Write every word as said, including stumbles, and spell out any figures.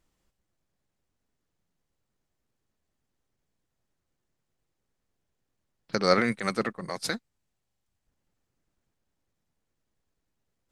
Saludar a alguien que no te reconoce.